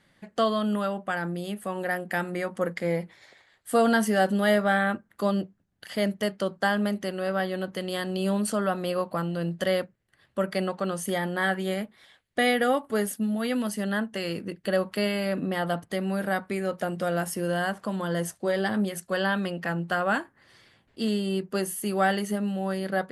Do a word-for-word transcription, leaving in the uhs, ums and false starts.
Todo nuevo para mí, fue un gran cambio porque fue una ciudad nueva, con gente totalmente nueva. Yo no tenía ni un solo amigo cuando entré porque no conocía a nadie, pero pues muy emocionante. De- Creo que me adapté muy rápido tanto a la ciudad como a la escuela. Mi escuela me encantaba y pues igual hice muy rápido